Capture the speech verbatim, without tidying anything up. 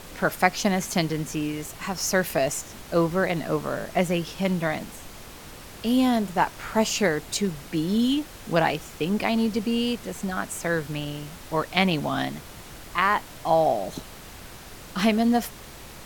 perfectionist tendencies have surfaced over and over as a hindrance. And that pressure to be what I think I need to be does not serve me or anyone at all. I'm in the